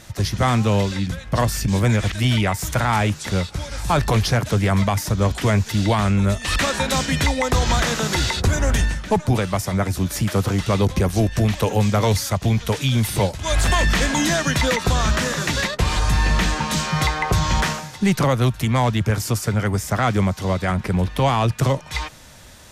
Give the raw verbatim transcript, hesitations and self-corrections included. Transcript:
partecipando il prossimo venerdì a Strike al concerto di Ambassador ventuno. Oppure basta andare sul sito w w w punto ondarossa punto info. Lì trovate tutti i modi per sostenere questa radio, ma trovate anche molto altro.